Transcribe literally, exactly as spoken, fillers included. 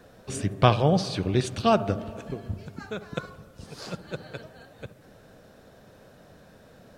Ses parents sur l'estrade.